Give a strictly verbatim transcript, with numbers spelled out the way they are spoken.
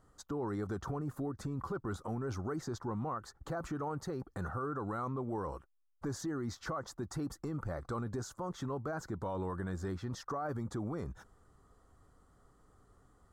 Story of the twenty fourteen Clippers owner's racist remarks captured on tape and heard around the world. The series charts the tape's impact on a dysfunctional basketball organization striving to win